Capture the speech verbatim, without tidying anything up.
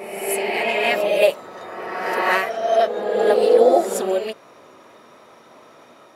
แง่ของเหล็กถูกปะเรามีลูกสมมติ